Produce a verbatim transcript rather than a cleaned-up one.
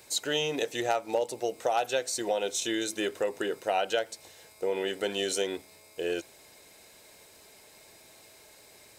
screen. If you have multiple projects, you want to choose the appropriate project. The one we've been using is